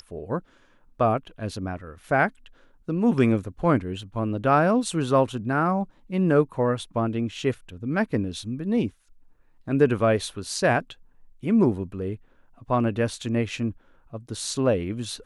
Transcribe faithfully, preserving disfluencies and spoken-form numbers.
for, but, as a matter of fact, the moving of the pointers upon the dials resulted now in no corresponding shift of the mechanism beneath, and the device was set, immovably, upon a destination of the slave's